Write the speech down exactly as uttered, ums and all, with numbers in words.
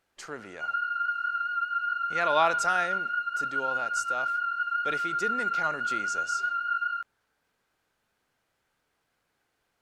trivia. He had a lot of time to do all that stuff, but if he didn't encounter Jesus,